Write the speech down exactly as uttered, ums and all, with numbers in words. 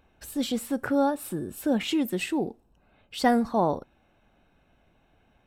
四十四棵死色柿子树，山后